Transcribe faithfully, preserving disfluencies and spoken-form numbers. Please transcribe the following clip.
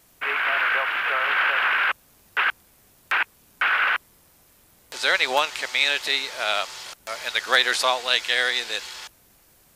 Is there any one community uh, in the greater Salt Lake area that